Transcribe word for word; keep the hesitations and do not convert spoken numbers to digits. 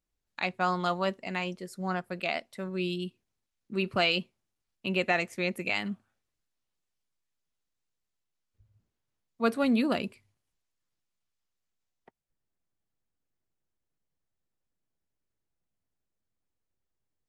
I fell in love with, and I just want to forget to re replay and get that experience again. What's one you like?